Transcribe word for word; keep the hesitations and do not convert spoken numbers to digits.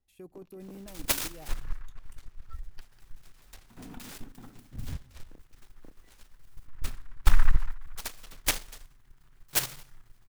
Sokoto ní Nàìjíríà.